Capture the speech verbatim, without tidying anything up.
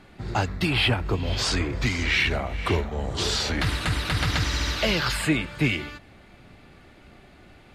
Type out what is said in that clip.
a déjà commencé. Déjà commencé. R C T.